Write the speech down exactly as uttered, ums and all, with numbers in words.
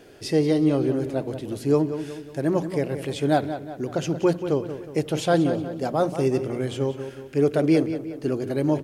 Seis años de nuestra Constitución, tenemos que reflexionar lo que ha supuesto estos años de avance y de progreso, pero también de lo que tenemos